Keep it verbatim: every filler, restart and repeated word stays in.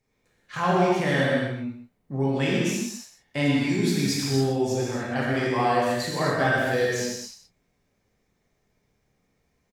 how we can relate and use these tools in our everyday life to our benefit